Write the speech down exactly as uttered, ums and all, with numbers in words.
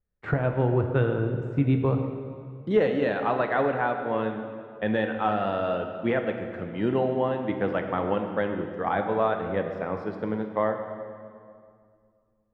travel with a C D book? Yeah, yeah. I like I would have one, and then uh, we had like a communal one because like my one friend would drive a lot and he had a sound system in his car.